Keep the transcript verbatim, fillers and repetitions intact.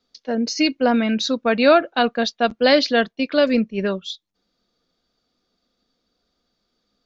Sensiblement superior al que estableix l'article vint-i-dos.